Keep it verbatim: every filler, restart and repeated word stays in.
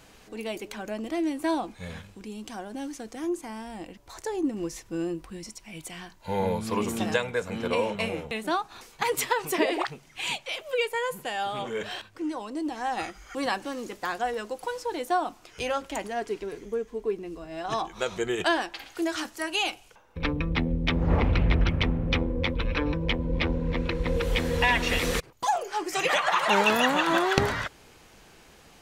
우리가 이제 결혼을 하면서 네. 우리 결혼하고서도 항상 퍼져 있는 모습은 보여주지 말자. 어, 서로 좀 긴장된 상태로. 네, 네. 어. 그래서 한참 잘 예쁘게 살았어요. 네. 근데 어느 날 우리 남편이 이제 나가려고 콘솔에서 이렇게 앉아가지고 이렇게 뭘 보고 있는 거예요. 남편이. 네. 근데 갑자기 액션. 뿡 하고 소리가.